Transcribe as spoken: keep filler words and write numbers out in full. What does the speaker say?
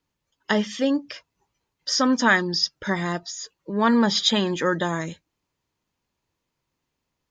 I think sometimes, perhaps, one must change or die.